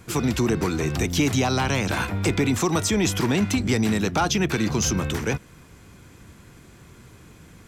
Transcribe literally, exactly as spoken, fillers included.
Forniture e bollette, chiedi all'Arera e per informazioni e strumenti vieni nelle pagine per il consumatore